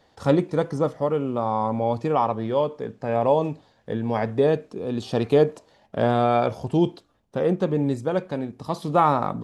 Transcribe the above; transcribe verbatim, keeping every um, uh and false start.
تخليك تركز بقى في حوار ال- مواتير العربيات، الطيران، المعدات، الشركات، آه، الخطوط. فانت بالنسبه لك كان التخصص ده